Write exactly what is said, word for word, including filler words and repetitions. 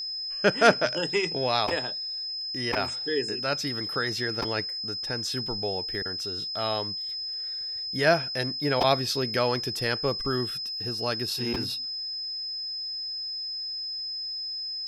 Wow. Yeah. Yeah. Crazy. That's even crazier than like the ten Super Bowl appearances. Um, yeah. And, you know, obviously going to Tampa proved his legacy mm-hmm. is